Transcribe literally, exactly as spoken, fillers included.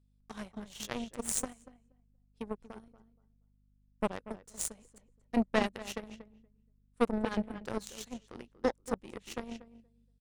I am ashamed to say, he replied, but I ought to say it, and bear the shame, for the man who does shamefully ought to be ashamed.